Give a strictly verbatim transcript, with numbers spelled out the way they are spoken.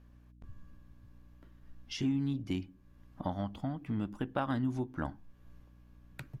J'ai une idée. En rentrant, tu me prépares un nouveau plan.